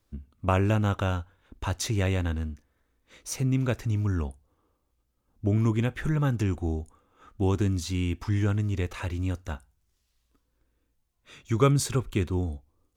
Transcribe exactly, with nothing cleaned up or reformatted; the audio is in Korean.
말라나가 바츠 야야나는 샌님 같은 인물로 목록이나 표를 만들고 뭐든지 분류하는 일의 달인이었다. 유감스럽게도